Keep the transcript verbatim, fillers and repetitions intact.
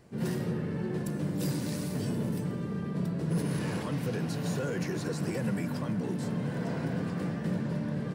Confidence surges as the enemy crumbles.